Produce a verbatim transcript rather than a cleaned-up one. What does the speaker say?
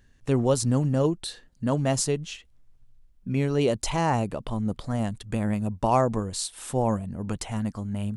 There was no note, no message, merely a tag upon the plant bearing a barbarous foreign or botanical name.